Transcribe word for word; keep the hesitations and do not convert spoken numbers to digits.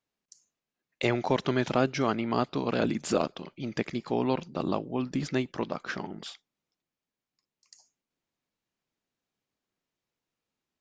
È un cortometraggio animato realizzato in Technicolor dalla Walt Disney Productions.